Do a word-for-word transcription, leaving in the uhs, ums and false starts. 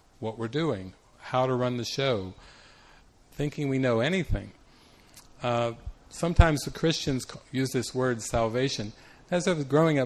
what we're doing, how to run the show, thinking we know anything. Uh, sometimes the Christians use this word salvation. As I was growing up